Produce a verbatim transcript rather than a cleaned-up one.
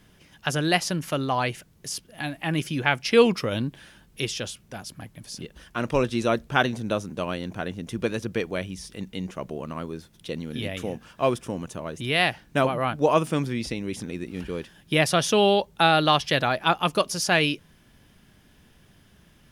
as a lesson for life, and, and if you have children, it's just, that's magnificent. Yeah. And apologies, I, Paddington doesn't die in Paddington two, but there's a bit where he's in, in trouble, and I was genuinely yeah, traum- yeah. I was traumatized. Yeah, now, quite right. What other films have you seen recently that you enjoyed? Yes, I saw uh, Last Jedi. I, I've got to say,